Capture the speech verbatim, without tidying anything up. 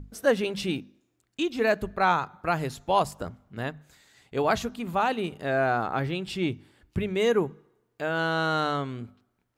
Antes da gente ir direto para a resposta, né, eu acho que vale uh, a gente primeiro uh,